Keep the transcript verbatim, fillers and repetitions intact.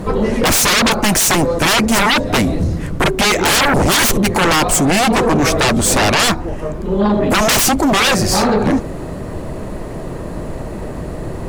Essa água tem que ser entregue ontem, porque há o risco de colapso hídrico no estado do Ceará por mais cinco meses.